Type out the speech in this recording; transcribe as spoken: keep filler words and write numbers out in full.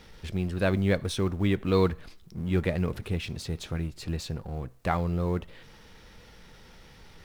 which means with every new episode we upload, you'll get a notification to say it's ready to listen or download.